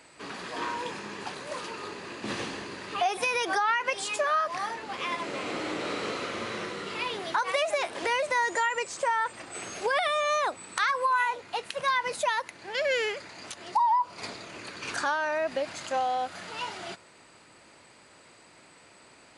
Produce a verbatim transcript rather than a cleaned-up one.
Is it a garbage truck? Oh, there's the, there's the garbage truck. Woo! I won. It's the garbage truck. Mm-hmm. Woo! Garbage truck.